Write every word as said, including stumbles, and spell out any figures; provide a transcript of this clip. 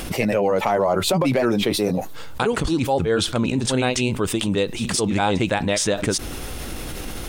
Tannehill or a Tyrod or somebody better than Chase Daniel. I don't completely fault the Bears coming into twenty nineteen for thinking that he could still be the guy and take that next step, because